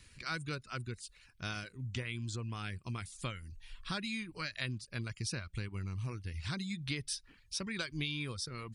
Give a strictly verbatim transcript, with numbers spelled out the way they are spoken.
I've got I've got uh, games on my on my phone. How do you and and like I say, I play when I'm on holiday. How do you get somebody like me or some